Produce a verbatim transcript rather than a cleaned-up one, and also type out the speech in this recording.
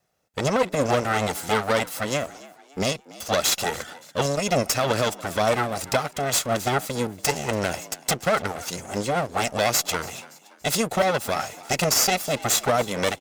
And you might be wondering if they're right for you. Meet PlushCare, a leading telehealth provider with doctors who are there for you day and night to partner with you in your weight loss journey. If you qualify, they can safely prescribe you medication.